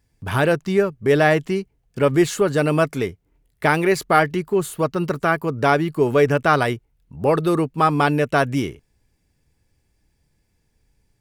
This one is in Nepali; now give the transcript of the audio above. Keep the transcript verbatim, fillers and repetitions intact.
भारतीय, बेलायती र विश्व जनमतले काङ्ग्रेस पार्टीको स्वतन्त्रताको दावीको वैधतालाई बढ्दो रूपमा मान्यता दिए।